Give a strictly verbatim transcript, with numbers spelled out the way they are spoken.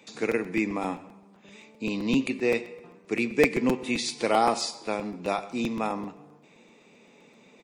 skrbima i nigde pribegnuti strastan da imam